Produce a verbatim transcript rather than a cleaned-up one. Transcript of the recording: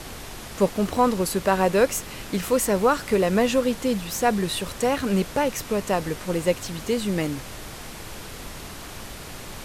Pour comprendre ce paradoxe, il faut savoir que la majorité du sable sur Terre n'est pas exploitable pour les activités humaines.